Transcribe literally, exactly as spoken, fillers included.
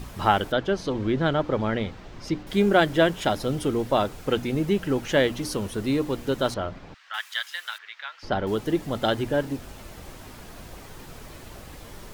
भारताच्या संविधानाप्रमाणें सिक्कीम राज्यांत शासन चलोवपाक प्रतिनिधीक लोकशायेची संसदीय पद्दत आसा, राज्यांतल्या नागरिकांक सार्वत्रिक मताधिकार दिता